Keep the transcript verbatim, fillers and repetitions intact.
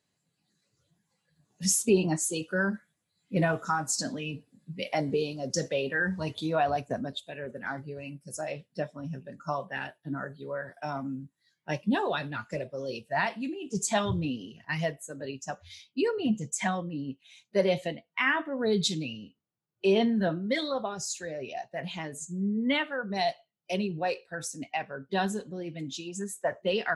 just being a seeker, you know, constantly and being a debater like you. I like that much better than arguing, because I definitely have been called that, an arguer. Um, like, no, I'm not going to believe that. You mean to tell me, I had somebody tell, you mean to tell me that if an Aborigine in the middle of Australia that has never met any white person ever doesn't believe in Jesus, that they are